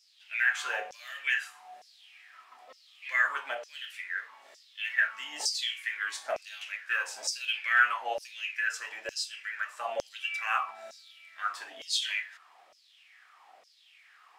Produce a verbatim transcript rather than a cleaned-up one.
And actually I bar with bar with my pointer finger, and I have these two fingers come down like this. Instead of barring the whole thing like this, I do this and bring my thumb over the top onto the E string.